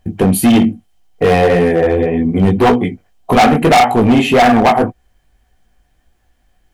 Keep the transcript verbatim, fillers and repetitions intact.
التمثيل آه من الدقي. كنا قاعدين كده على الكورنيش يعني، وواحد